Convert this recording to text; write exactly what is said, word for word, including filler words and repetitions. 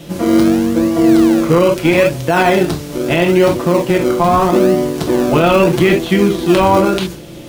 Crooked dice and your crooked cards will get you slaughtered